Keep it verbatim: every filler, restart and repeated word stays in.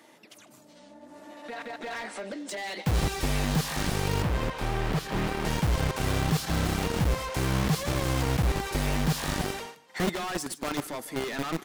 Back, back from the dead. Hey guys, it's Bunnyfoff here, and I'm